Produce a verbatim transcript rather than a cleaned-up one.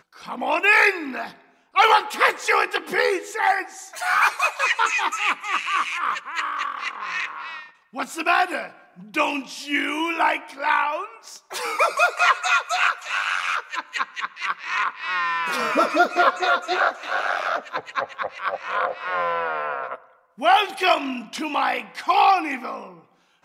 Come on in! I will cut you into pieces! What's the matter? Don't you like clowns? Welcome to my carnival!